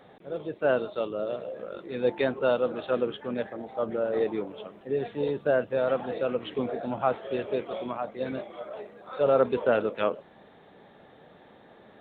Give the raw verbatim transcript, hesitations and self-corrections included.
ربي يسهل إن شاء الله. إذا كان سهل ربي إن شاء الله باش تكون آخر مقابلة هي اليوم إن شاء الله. إذا شيء سهل فيها ربي إن شاء الله باش تكون في طموحات سياسية وطموحاتي أنا إن شاء الله ربي يسهل وكهو.